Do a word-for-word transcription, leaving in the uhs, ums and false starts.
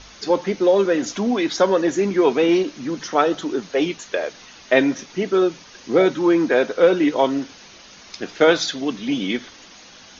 It's what people always do. If someone is in your way, you try to evade that. And people were doing that early on. The first who would leave